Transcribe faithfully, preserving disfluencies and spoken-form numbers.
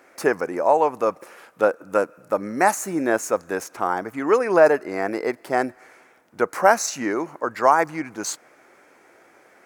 activity, all of the, the, the, the messiness of this time, if you really let it in, it can depress you or drive you to despair.